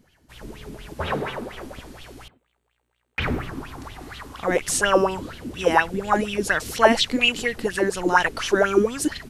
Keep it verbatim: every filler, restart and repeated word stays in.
Alright, so, yeah, we want to use our flash grenade here because there's a lot of crows.